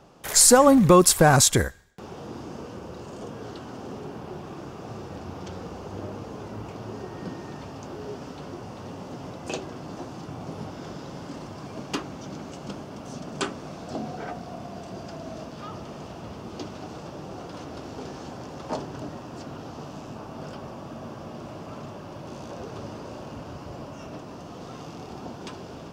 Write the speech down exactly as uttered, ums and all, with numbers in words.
Selling boats faster.